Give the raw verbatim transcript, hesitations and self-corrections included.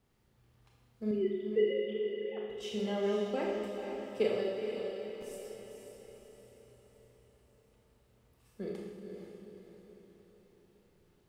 Let me just fit into the cappuccino real quick. Okay, let's